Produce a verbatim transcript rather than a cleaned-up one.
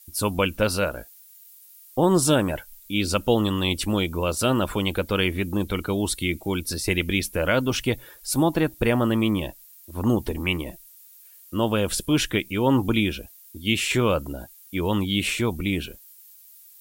лицо Бальтазара. Он замер, и заполненные тьмой глаза, на фоне которой видны только узкие кольца серебристой радужки, смотрят прямо на меня, внутрь меня. Новая вспышка, и он ближе. Еще одна, и он еще ближе.